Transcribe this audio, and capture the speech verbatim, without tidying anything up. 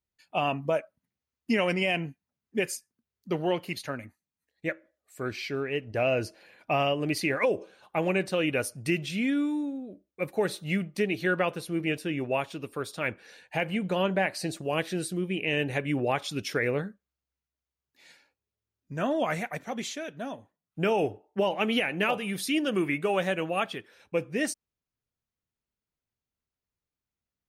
Um, but, you know, in the end, it's the world keeps turning. Yep, for sure it does. Uh, let me see here. Oh, I wanted to tell you, Dust, did you, of course, you didn't hear about this movie until you watched it the first time. Have you gone back since watching this movie and have you watched the trailer? No, I I probably should. No. No. Well, I mean, yeah, now oh. that you've seen the movie, go ahead and watch it. But this